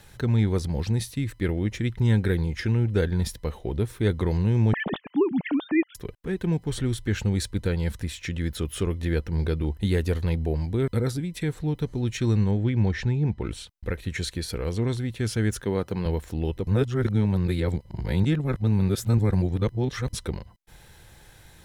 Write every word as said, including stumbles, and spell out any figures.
и возможностей, в первую очередь неограниченную дальность походов и огромную мощь. Поэтому после успешного испытания в тысяча девятьсот сорок девятом году ядерной бомбы развитие флота получило новый мощный импульс. Практически сразу развитие советского атомного флота